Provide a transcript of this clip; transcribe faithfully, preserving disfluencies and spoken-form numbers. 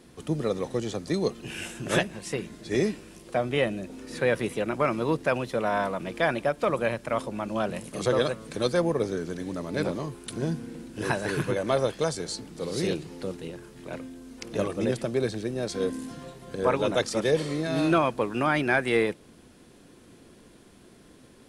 ¿Costumbre de los coches antiguos? ¿Eh? Bueno, sí. ¿Sí? También soy aficionado. Bueno, me gusta mucho la, la mecánica, todo lo que es trabajos manuales. O Entonces, sea, que no, que no te aburres de, de ninguna manera, ¿no? ¿no? ¿Eh? Nada. Porque además das clases todos los días. Sí, todos los días, claro. ¿Y a los niños también les enseñas eh, eh, la taxidermia? No, pues no hay nadie...